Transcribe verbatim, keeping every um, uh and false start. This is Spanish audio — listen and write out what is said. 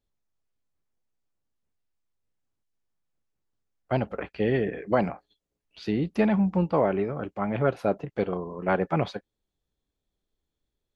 Bueno, pero es que, bueno, sí tienes un punto válido, el pan es versátil, pero la arepa no sé.